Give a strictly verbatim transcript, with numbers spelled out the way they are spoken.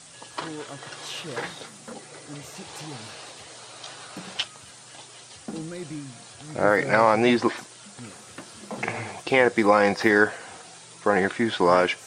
pull up a chair and sit down. Or maybe... Alright, now on these canopy lines here in front of your fuselage,